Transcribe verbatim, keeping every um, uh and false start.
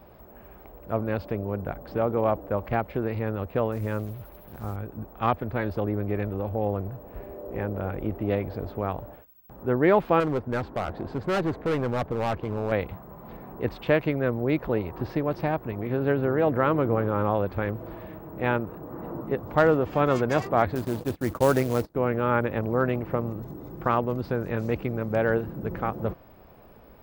of nesting wood ducks. They'll go up, they'll capture the hen, they'll kill the hen. Uh, oftentimes they'll even get into the hole and, and uh, eat the eggs as well. The real fun with nest boxes, it's not just putting them up and walking away. It's checking them weekly to see what's happening, because there's a real drama going on all the time. And it, part of the fun of the nest boxes is just recording what's going on and learning from problems and, and making them better. The, the